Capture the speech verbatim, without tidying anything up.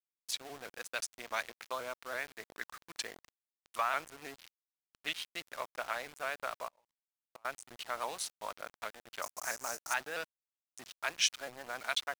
ist das Thema Employer Branding, Recruiting wahnsinnig wichtig auf der einen Seite, aber auch wahnsinnig herausfordernd, weil nämlich auf einmal alle sich anstrengen, ein attraktives